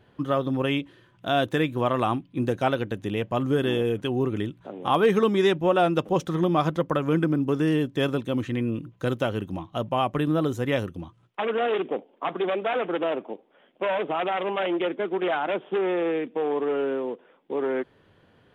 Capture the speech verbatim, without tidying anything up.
மூன்றாவது முறை திரைக்கு வரலாம் இந்த காலகட்டத்திலே பல்வேறு ஊர்களில். அவைகளும் இதே போல அந்த போஸ்டர்களும் அகற்றப்பட வேண்டும் என்பது தேர்தல் கமிஷனின் கருத்தாக இருக்குமா? அப்படி இருந்தால் அது சரியாக இருக்குமா? அதுதான் இருக்கும். அப்படி வந்தால் அப்படிதான் இருக்கும். இப்போ சாதாரணமா இங்க இருக்கக்கூடிய அரசு இப்போ ஒரு ஒரு